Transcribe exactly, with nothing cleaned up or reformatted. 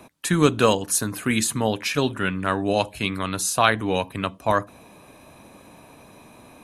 Two adults and three small children are walking on a sidewalk in a park.